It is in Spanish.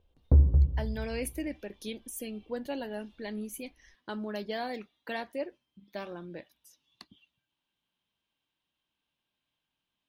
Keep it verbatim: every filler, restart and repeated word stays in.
Al noroeste de Perkin se encuentra la gran planicie amurallada del cráter D'Alembert.